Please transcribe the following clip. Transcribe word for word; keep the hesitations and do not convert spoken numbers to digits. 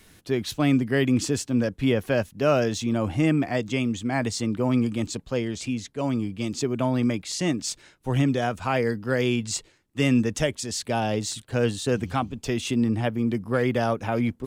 To explain the grading system that P F F does, you know, him at James Madison going against the players he's going against, it would only make sense for him to have higher grades than the Texas guys because of the competition and having to grade out how you